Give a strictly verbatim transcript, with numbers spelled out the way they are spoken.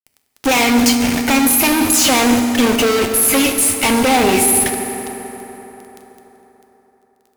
Plant consumption includes seeds and berries.